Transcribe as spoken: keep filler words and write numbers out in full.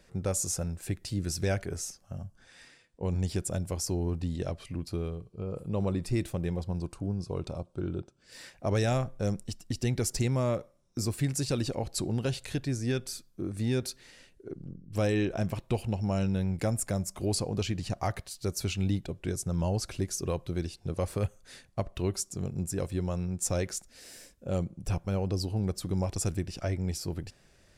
dass es ein fiktives Werk ist. Ja. Und nicht jetzt einfach so die absolute äh, Normalität von dem, was man so tun sollte, abbildet. Aber ja, äh, ich, ich denke, das Thema, so viel sicherlich auch zu Unrecht kritisiert wird, weil einfach doch nochmal ein ganz, ganz großer unterschiedlicher Akt dazwischen liegt, ob du jetzt eine Maus klickst oder ob du wirklich eine Waffe abdrückst und sie auf jemanden zeigst. Ähm, da hat man ja Untersuchungen dazu gemacht, dass halt wirklich eigentlich so wirklich